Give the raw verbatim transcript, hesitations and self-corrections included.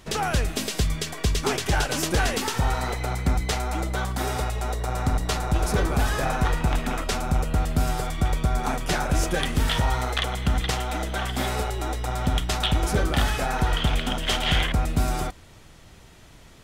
Bang! I gotta stay till I die. I gotta stay till I die.